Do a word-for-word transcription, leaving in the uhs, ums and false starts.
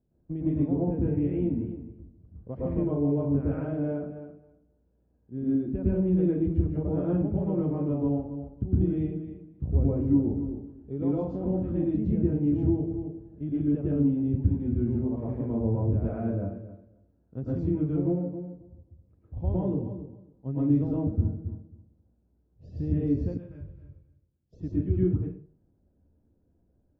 من الغرام تابعين رحمه الله تعالى termine la lecture du Coran pendant le Ramadan tous les trois jours. Et lorsqu'entrait les dix derniers jours, il le terminait tous les deux jours, rahimahullah ta'ala. Ainsi nous devons prendre en exemple ces, ces pieux